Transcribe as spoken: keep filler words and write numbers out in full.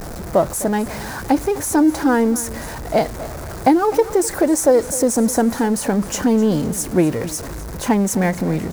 books. And I, I think sometimes, and I'll get this criticism sometimes from Chinese readers, Chinese American readers.